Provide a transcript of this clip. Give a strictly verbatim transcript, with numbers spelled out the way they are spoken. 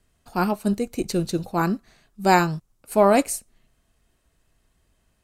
khóa học phân tích thị trường chứng khoán, vàng, Forex.